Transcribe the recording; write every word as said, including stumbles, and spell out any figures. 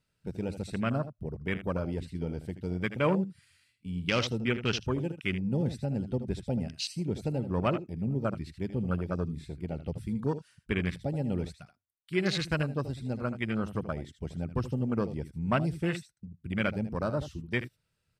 especial esta semana por ver cuál había sido el efecto de The Crown. Y ya os advierto, spoiler, que no está en el top de España. Sí lo está en el global, en un lugar discreto, no ha llegado ni siquiera al top cinco, pero en España no lo está. ¿Quiénes están entonces en el ranking de nuestro país? Pues en el puesto número diez, Manifest, primera temporada, su